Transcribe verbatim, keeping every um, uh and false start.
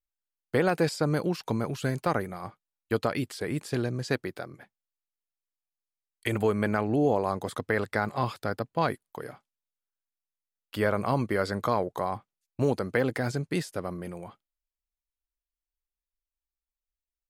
Pelätessämme uskomme usein tarinaa, jota itse itsellemme sepitämme. En voi mennä luolaan, koska pelkään ahtaita paikkoja. Kierrän ampiaisen kaukaa, muuten pelkään sen pistävän minua.